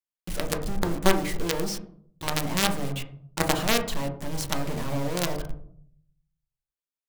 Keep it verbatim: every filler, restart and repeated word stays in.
of the Hebrew bush is, on an average, of the hard type that is found in our world.